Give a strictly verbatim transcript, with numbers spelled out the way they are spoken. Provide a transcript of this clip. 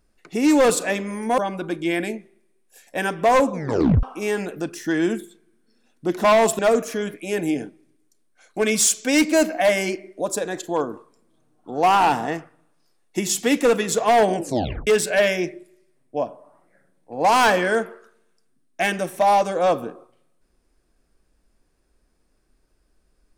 He was a murderer from the beginning, and abode not in the truth, because no truth in him. When he speaketh a, what's that next word? Lie. He speaketh of his own, is a, what? Liar, and the father of it.